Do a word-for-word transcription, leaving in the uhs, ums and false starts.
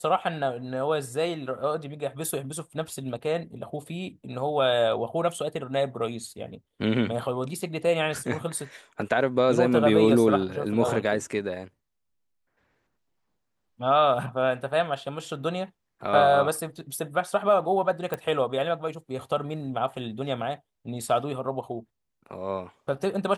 بصراحة ان ان هو ازاي القاضي بيجي يحبسه يحبسه في نفس المكان اللي اخوه فيه، ان هو واخوه نفسه قاتل نائب رئيس يعني. ما مهم. يوديه سجن تاني يعني، السجون خلصت. انت عارف بقى، دي زي ما نقطة غبية بيقولوا الصراحة، ال- شايفها في الأول المخرج كده. عايز كده يعني. اه فانت فاهم عشان مش الدنيا. اه اه. فبس بت- بس بصراحة بقى جوه بقى الدنيا كانت حلوة، بيعلمك بقى يشوف بيختار مين معاه في الدنيا معاه ان يساعدوه يهربوا اخوه. اه. فانت بقى